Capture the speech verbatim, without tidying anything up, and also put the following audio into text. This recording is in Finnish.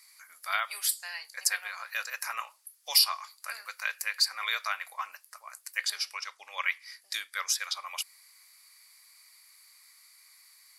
hyvää. Just näin. Että et hän osaa, tai mm. niin kuin, että, että eikö hänellä ole jotain niin kuin annettavaa. Että eikö mm. jos olisi joku nuori tyyppi ollut siellä sanomassa